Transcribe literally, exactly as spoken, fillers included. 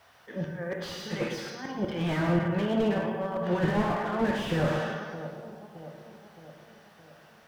Birch explained to him the meaning of love without ownership.